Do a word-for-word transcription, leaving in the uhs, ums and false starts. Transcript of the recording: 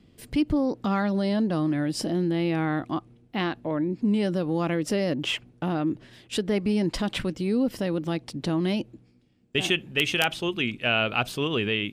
If people are landowners and they are at or near the water's edge, um, should they be in touch with you if they would like to donate? They should. They should absolutely, uh, absolutely. They